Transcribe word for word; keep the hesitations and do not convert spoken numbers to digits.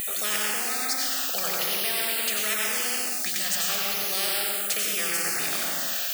or email me directly because I would love to hear from you.